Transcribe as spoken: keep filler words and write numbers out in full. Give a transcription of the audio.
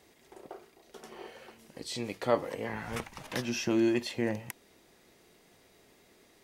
It's in the cover here. I, I just show you it's here.